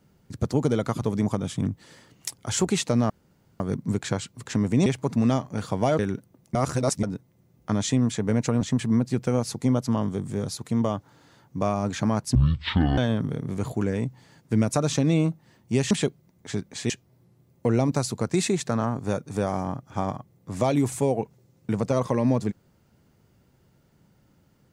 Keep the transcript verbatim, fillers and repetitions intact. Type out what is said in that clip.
התפטרו כדי לקחת עובדים חדשים. השוק השתנה, וכשמבינים, יש פה תמונה רחבה של אנשים שבאמת שואלים, אנשים שבאמת יותר עסוקים בעצמם, ועסוקים בהגשמה עצמית וכו'. ומהצד השני, יש שיש עולם תעסוקתי שהשתנה, וה-value for לוותר על חלומות